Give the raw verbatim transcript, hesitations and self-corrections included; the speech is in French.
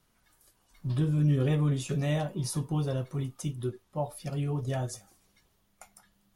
Devenu révolutionnaire, il s'oppose à la politique de Porfirio Díaz.